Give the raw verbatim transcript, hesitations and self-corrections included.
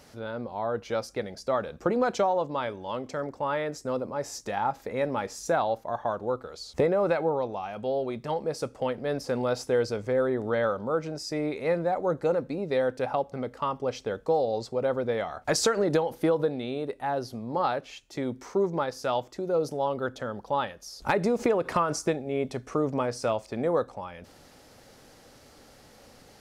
of them are just getting started. Pretty much all of my long-term clients know that my staff and myself are hard workers. They know that we're reliable, we don't miss appointments unless there's a very rare emergency, and that we're gonna be there to help them accomplish their goals, whatever they are. I certainly don't feel the need as much to prove myself to those longer-term clients. I do feel a constant need to prove myself to newer clients.